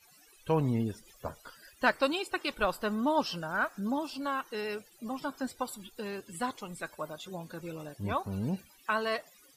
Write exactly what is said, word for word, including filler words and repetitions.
to nie jest tak. Tak, to nie jest takie proste. Można, można, y, można w ten sposób y, zacząć zakładać łąkę wieloletnią, mhm. ale